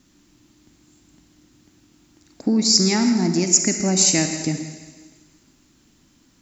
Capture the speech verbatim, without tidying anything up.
кусь ням на детской площадке